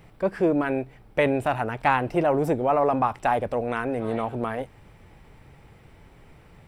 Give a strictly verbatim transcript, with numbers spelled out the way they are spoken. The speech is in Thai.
ก็คือมันเป็นสถานการณ์ที่เรารู้สึกว่าเราลำบากใจกับตรงนั้นอย่างนี้เนาะคุณไม้